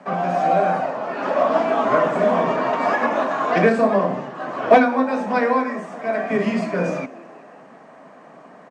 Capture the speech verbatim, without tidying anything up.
Me dê sua mão. Olha, uma das maiores características